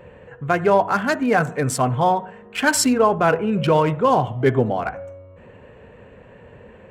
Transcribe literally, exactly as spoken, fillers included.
و یا احدی از انسانها کسی را بر این جایگاه بگمارد.